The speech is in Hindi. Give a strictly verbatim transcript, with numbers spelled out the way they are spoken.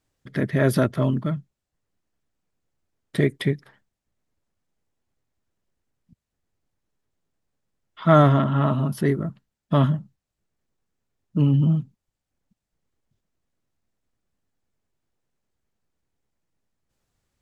करते थे, ऐसा था उनका। ठीक ठीक। हाँ हाँ हाँ हाँ, सही बात। हाँ हाँ। हम्म हम्म।